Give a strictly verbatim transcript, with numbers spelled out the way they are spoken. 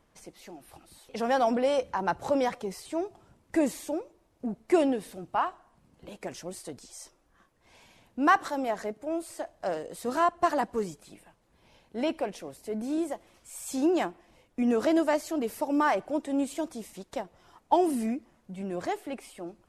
réception en France. J'en viens d'emblée à ma première question, que sont ou que ne sont pas les cultural studies? Ma première réponse euh, sera par la positive. Les cultural studies signent une rénovation des formats et contenus scientifiques en vue d'une réflexion